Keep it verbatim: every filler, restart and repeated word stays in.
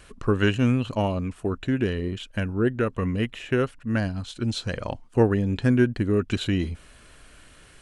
provisions on for two days, and rigged up a makeshift mast and sail, for we intended to go to sea.